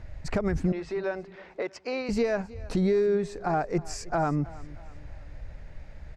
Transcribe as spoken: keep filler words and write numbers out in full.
It's coming from New Zealand. It's easier to use. Uh, it's um,